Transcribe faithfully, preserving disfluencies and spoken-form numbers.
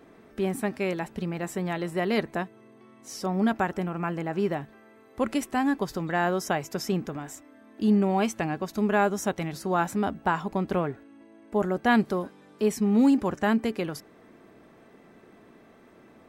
piensan que las primeras señales de alerta son una parte normal de la vida, porque están acostumbrados a estos síntomas y no están acostumbrados a tener su asma bajo control. Por lo tanto, es muy importante que los